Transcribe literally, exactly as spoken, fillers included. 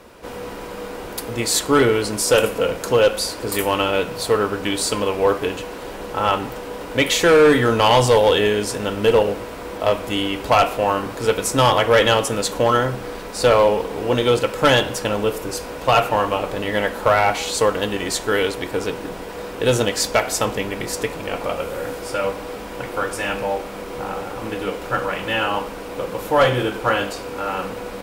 these screws instead of the clips, because you want to sort of reduce some of the warpage. Um, make sure your nozzle is in the middle of the platform, because if it's not, like right now it's in this corner, so when it goes to print, it's going to lift this platform up and you're going to crash sort of into these screws because it it doesn't expect something to be sticking up out of there. So like for example, uh, I'm going to do a print right now, but before I do the print, um,